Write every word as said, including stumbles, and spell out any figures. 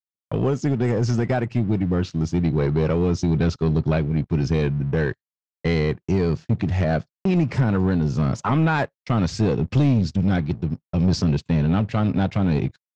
I want to see what they, since they got to keep Whitney merciless anyway, man. I want to see what that's going to look like when he put his head in the dirt. And if he could have any kind of renaissance. I'm not trying to sell it. Please do not get the, a misunderstanding. I'm trying not trying to